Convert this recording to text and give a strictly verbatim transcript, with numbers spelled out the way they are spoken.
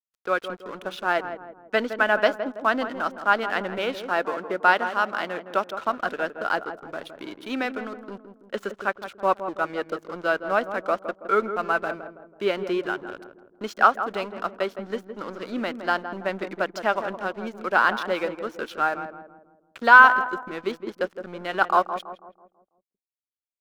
Deutschen zu unterscheiden. Wenn ich meiner besten Freundin in Australien eine Mail schreibe und wir beide haben eine .com-Adresse, also zum Beispiel Gmail benutzen, ist es praktisch vorprogrammiert, dass unser neuester Gossip irgendwann mal beim B N D landet. Nicht auszudenken, auf welchen Listen unsere E-Mails landen, wenn wir über Terror in Paris oder Anschläge in Brüssel schreiben. Klar ist es mir wichtig, dass Kriminelle aufgespürt